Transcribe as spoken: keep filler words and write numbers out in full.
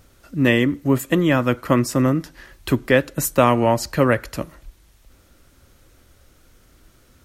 name with any other consonant to get a Star Wars character.